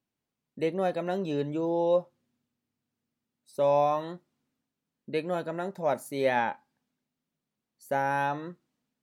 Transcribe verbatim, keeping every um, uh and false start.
เด็กน้อยกำลังยืนอยู่สองเด็กน้อยกำลังถอดเสื้อสาม